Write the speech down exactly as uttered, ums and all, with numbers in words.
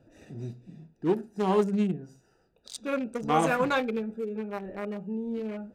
Du zu Hause nie. Stimmt, das war sehr unangenehm für ihn, weil er noch nie